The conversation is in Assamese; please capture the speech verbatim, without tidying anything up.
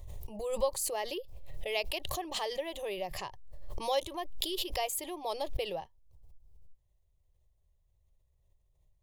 বুৰ্বক ছোৱালী, ৰেকেটখন ভালদৰে ধৰি ৰাখা। মই তোমাক কি শিকাইছিলোঁ মনত পেলোৱা।